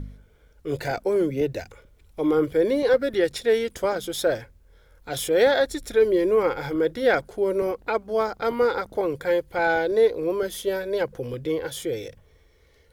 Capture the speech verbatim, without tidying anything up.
nka onwie da. Ɔmampanin abediakyerɛ yi toa so sɛ asɔeɛ atitire mmienu a Ahmadiyya kuo no aboa ama akɔnkan paa ne nwomasua ne apɔmuden asoɛyɛ.